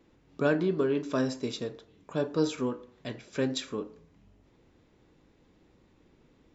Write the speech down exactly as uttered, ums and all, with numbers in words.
Brani Marine Fire Station Cyprus Road and French Road